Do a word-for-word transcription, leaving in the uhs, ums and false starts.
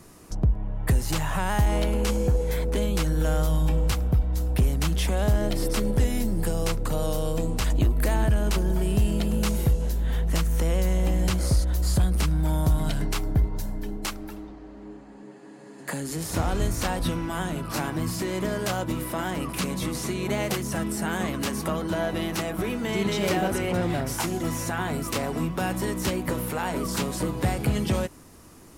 Cause you're high, then you're low. Give me trust and then go cold. You gotta believe that there's something more. Cause it's all inside your mind. Promise it'll all be fine. Can't you see that it's our time? Let's go loving every minute of it. See the signs that we about to take a flight. So sit back and enjoy.